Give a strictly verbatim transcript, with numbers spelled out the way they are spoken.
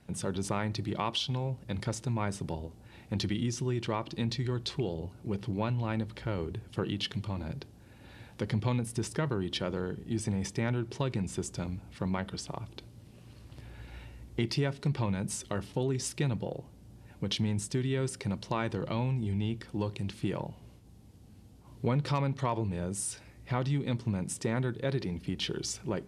are designed to be optional and customizable and to be easily dropped into your tool with one line of code for each component. The components discover each other using a standard plugin system from Microsoft. A T F components are fully skinnable, which means studios can apply their own unique look and feel. One common problem is, how do you implement standard editing features like